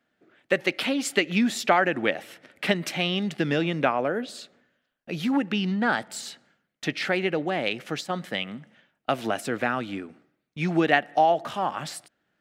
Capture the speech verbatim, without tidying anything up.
that the case that you started with contained the million dollars, you would be nuts to trade it away for something of lesser value. You would at all costs